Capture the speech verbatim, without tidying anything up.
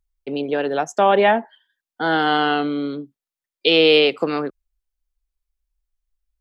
migliore della storia, um, e come